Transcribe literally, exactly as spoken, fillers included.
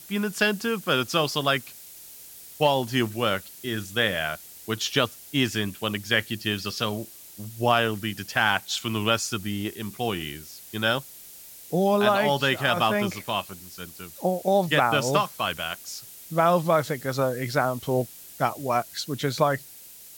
be an incentive, but it's also like quality of work is there, which just isn't when executives are so wildly detached from the rest of the employees, you know? Or and like, all they care I about think, is the profit incentive. Or, or get Valve, their stock buybacks. Valve, I think, is an example that works, which is like,